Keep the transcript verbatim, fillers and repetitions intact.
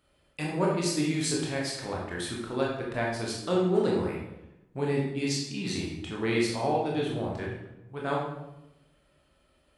And what is the use of tax collectors who collect the taxes unwillingly when it is easy to raise all that is wanted without